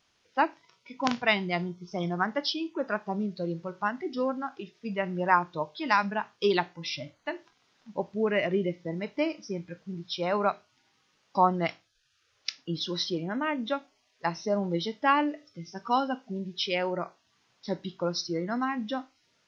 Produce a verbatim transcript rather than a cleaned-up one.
che comprende a ventisei virgola novantacinque il trattamento rimpolpante giorno, il feeder mirato occhi e labbra e la pochette, oppure Ride Fermeté, sempre quindici euro con il suo siero in omaggio, la serum vegetal, stessa cosa, quindici euro c'è il piccolo siero in omaggio,